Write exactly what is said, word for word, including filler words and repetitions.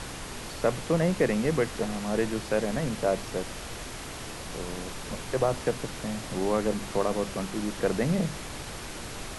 सब तो नहीं करेंगे, बट हमारे जो सर है ना, इंचार्ज सर, तो उनसे बात कर सकते हैं, वो अगर थोड़ा बहुत कंट्रीब्यूट कर देंगे